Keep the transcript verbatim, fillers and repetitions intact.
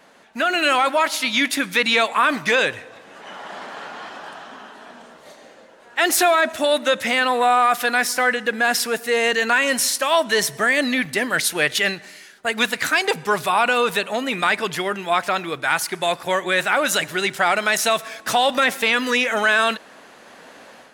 No, no, no, I watched a YouTube video, I'm good. And so I pulled the panel off and I started to mess with it and I installed this brand new dimmer switch. And like with the kind of bravado that only Michael Jordan walked onto a basketball court with, I was like really proud of myself, called my family around.